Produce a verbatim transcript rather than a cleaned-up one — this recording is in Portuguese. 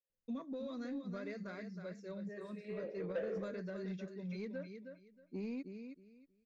Uma boa, né? Variedades, vai ser um restaurante que vai ter várias variedades de comida e